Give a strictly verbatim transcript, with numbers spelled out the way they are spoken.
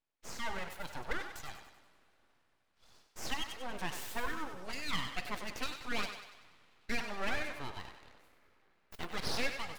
So we're supposed to work to. Search ones are so weird because we take like unravel them. And we're circling